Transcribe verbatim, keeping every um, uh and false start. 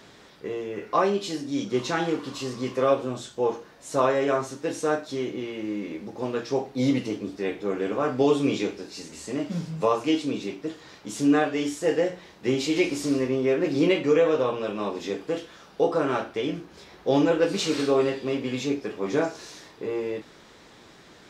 e, aynı çizgiyi, geçen yılki çizgiyi Trabzonspor sahaya yansıtırsa ki e, bu konuda çok iyi bir teknik direktörleri var. Bozmayacaktır çizgisini, hı hı. vazgeçmeyecektir. İsimler değişse de değişecek isimlerin yerine yine görev adamlarını alacaktır. O kanaatteyim. Onları da bir şekilde oynatmayı bilecektir hoca. E,